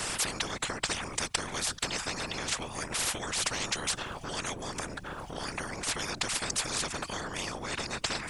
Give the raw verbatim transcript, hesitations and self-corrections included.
It seemed to occur to him that there was anything unusual in four strangers, one a woman, wandering through the defenses of an army awaiting a ten